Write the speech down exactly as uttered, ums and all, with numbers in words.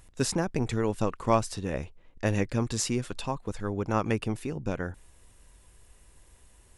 The snapping turtle felt cross today, and had come to see if a talk with her would not make him feel better.